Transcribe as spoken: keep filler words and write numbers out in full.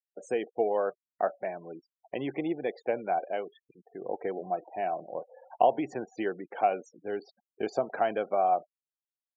let's say for our families. And you can even extend that out into, okay, well, my town, or I'll be sincere because there's there's some kind of uh,